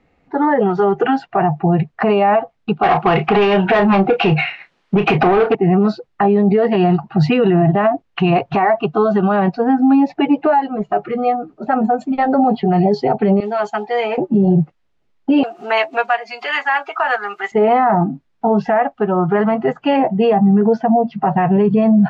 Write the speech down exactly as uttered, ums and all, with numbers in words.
dentro de nosotros para poder crear y para poder creer realmente que, de que todo lo que tenemos hay un Dios y hay algo posible, ¿verdad? Que, que haga que todo se mueva. Entonces es muy espiritual, me está aprendiendo, o sea, me está enseñando mucho, en realidad estoy aprendiendo bastante de él y, y me, me pareció interesante cuando lo empecé a, a usar, pero realmente es que di, a mí me gusta mucho pasar leyendo